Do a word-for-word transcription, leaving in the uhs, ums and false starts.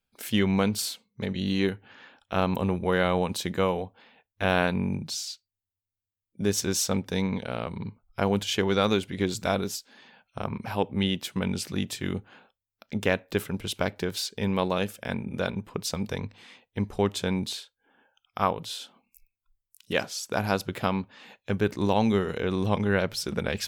few months, maybe a year, um, on where I want to go. And this is something um, I want to share with others, because that has um, helped me tremendously to get different perspectives in my life and then put something important out. Yes, that has become a bit longer, a longer episode than I